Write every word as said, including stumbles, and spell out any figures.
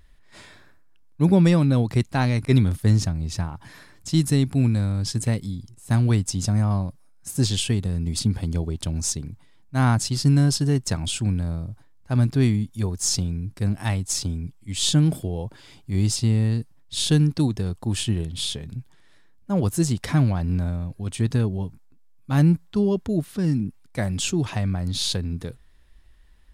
如果没有呢，我可以大概跟你们分享一下。其实这一部呢是在以三位即将要四十岁的女性朋友为中心，那其实呢是在讲述呢他们对于友情跟爱情与生活有一些深度的故事人生。那我自己看完呢，我觉得我蛮多部分感触还蛮深的。